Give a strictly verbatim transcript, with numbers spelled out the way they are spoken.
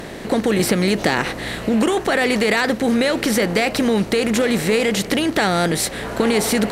Com polícia militar. O grupo era liderado por Melquisedeque Monteiro de Oliveira, de trinta anos, conhecido